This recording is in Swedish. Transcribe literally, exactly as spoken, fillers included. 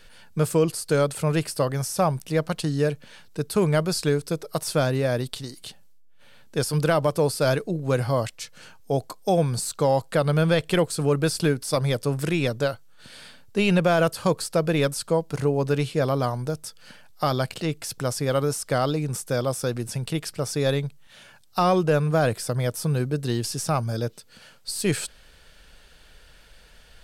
med fullt stöd från riksdagens samtliga partier, det tunga beslutet att Sverige är i krig. Det som drabbat oss är oerhört och omskakande, men väcker också vår beslutsamhet och vrede. Det innebär att högsta beredskap råder i hela landet. Alla krigsplacerade skall inställa sig vid sin krigsplacering. All den verksamhet som nu bedrivs i samhället syftar